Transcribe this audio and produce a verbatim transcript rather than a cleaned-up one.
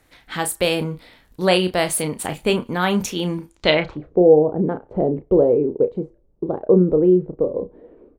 has been Labour since, I think, nineteen thirty-four, and that turned blue, which is like unbelievable.